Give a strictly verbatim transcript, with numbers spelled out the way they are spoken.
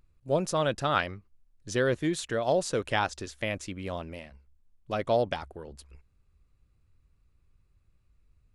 Once on a time, Zarathustra also cast his fancy beyond man, like all backworldsmen.